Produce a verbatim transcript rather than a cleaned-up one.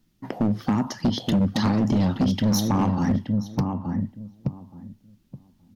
Pro Fahrtrichtung Teil der Richtungsfahrbahn.